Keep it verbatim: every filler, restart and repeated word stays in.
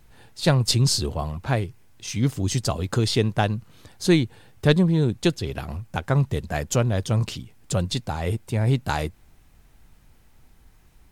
像秦始皇派徐福去找一颗仙丹，所以条件朋友就这人打刚电台转来转去，转这台听那台，